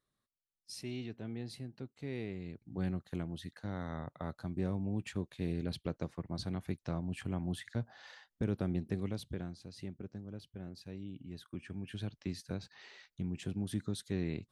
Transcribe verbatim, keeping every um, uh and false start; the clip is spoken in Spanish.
Sí, yo también siento que, bueno, que la música ha cambiado mucho, que las plataformas han afectado mucho la música, pero también tengo la esperanza, siempre tengo la esperanza y, y escucho muchos artistas y muchos músicos que,